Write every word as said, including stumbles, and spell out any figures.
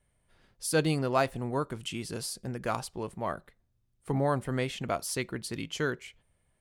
studying the life and work of Jesus in the Gospel of Mark. For more information about Sacred City Church,